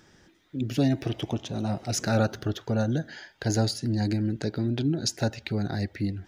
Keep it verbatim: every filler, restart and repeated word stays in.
ብዙ አይነት ፕሮቶኮሎች አለ እስከ አራት ፕሮቶኮል አለ ከዛ ውስጥ እኛ ጋር የምንጠቀመው ምንድነው ስታቲክ የሆነ አይፒ ነው